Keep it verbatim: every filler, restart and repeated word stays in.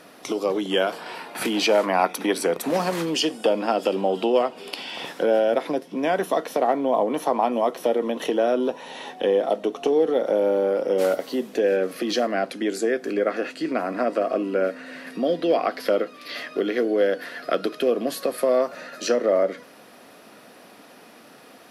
لغوية في جامعة بيرزيت. مهم جدا هذا الموضوع، رح نعرف أكثر عنه أو نفهم عنه أكثر من خلال الدكتور أكيد في جامعة بيرزيت اللي راح يحكي لنا عن هذا الموضوع أكثر، واللي هو الدكتور مصطفى جرار.